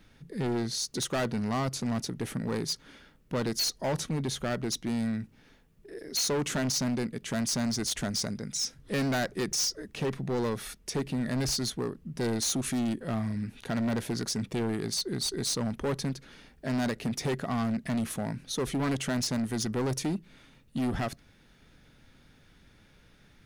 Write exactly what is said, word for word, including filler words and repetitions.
is described in lots and lots of different ways, but it's ultimately described as being so transcendent, it transcends its transcendence, in that it's capable of taking, and this is where the Sufi um, kind of metaphysics and theory is, is, is so important, and that it can take on any form. So if you want to transcend visibility, you have